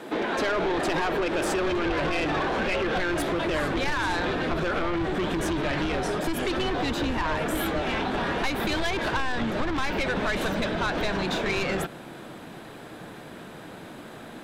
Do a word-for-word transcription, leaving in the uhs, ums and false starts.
Terrible to have like a ceiling on your head that your parents put there yeah. of their own preconceived ideas. So speaking of Gucci hats, I feel like um, one of my favorite parts of Hip Hop Family Tree is